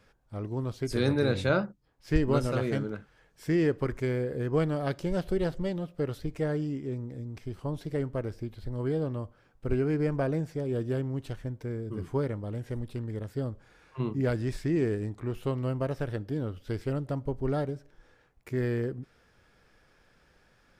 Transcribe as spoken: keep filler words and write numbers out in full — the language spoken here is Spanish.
Algunos ¿Se sitios lo venden tienen. allá? Sí, No bueno, la sabía, gente, mira. sí, porque, eh, bueno, aquí en Asturias menos, pero sí que hay, en, en Gijón sí que hay un par de sitios, en Oviedo no, pero yo vivía en Valencia y allí hay mucha gente de Mm, fuera, en Valencia hay mucha inmigración, mm, y allí sí, eh, incluso no en bares argentinos, se hicieron tan populares que